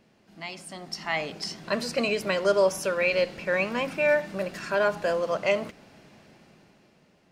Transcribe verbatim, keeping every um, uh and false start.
Nice and tight. I'm just going to use my little serrated paring knife here. I'm going to cut off the little end.